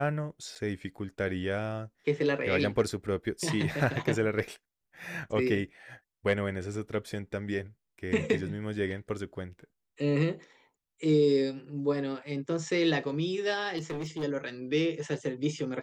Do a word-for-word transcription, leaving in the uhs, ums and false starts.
plano, se dificultaría Que se la que vayan arregle. por su propio, sí, que se le arregle. Ok, Sí. bueno, bueno, esa es otra opción también, que, que ellos mismos lleguen por su cuenta. Ajá. Eh, bueno, entonces la comida, el servicio ya lo arrendé, o sea, el servicio me